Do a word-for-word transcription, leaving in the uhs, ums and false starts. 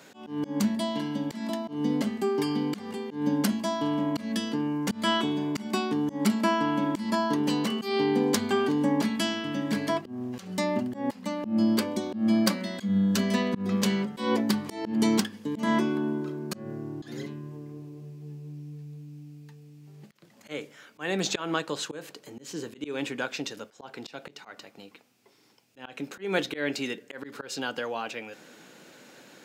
Hey, my name is John Michael Swift, and this is a video introduction to the pluck and chuck guitar technique. Now, I can pretty much guarantee that every person out there watching this